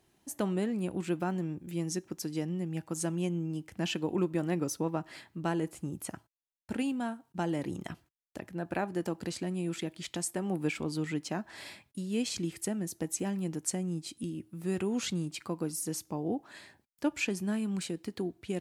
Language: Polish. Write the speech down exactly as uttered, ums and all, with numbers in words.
Często mylnie używanym w języku codziennym jako zamiennik naszego ulubionego słowa baletnica. Prima ballerina. Tak naprawdę to określenie już jakiś czas temu wyszło z użycia i jeśli chcemy specjalnie docenić i wyróżnić kogoś z zespołu, to przyznaje mu się tytuł